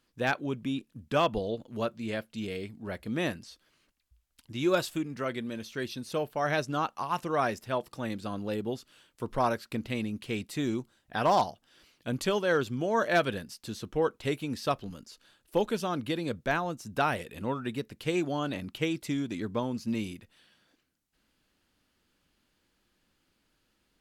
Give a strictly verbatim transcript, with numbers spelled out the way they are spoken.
That would be double what the F D A recommends. The U S Food and Drug Administration so far has not authorized health claims on labels for products containing K two at all. Until there is more evidence to support taking supplements, focus on getting a balanced diet in order to get the K one and K two that your bones need.